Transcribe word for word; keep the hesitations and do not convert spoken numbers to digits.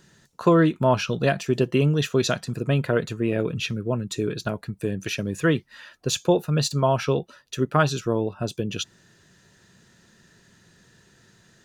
Corey Marshall, the actor who did the English voice acting for the main character Rio in Shenmue one and two, is now confirmed for Shenmue three. The support for Mister Marshall to reprise his role has been just...